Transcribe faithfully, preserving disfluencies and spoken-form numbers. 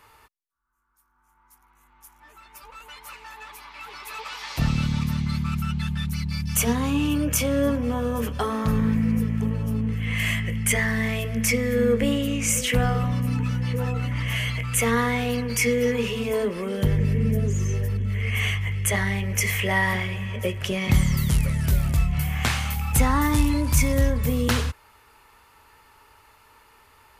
Time to move on, time to be strong, time to heal wounds, time to fly again, time to be